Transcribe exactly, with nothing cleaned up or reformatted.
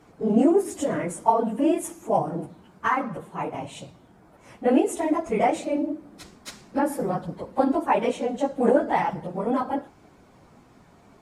new strands always form at the five dash end. Naveen strand हा three dash एंडला सुरुवात होतो, पण तो फाय डॅश एंडच्या पुढे तयार होतो, म्हणून आपण